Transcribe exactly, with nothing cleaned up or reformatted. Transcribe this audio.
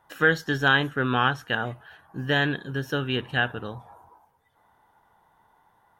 First designed for Moscow, then the Soviet capital.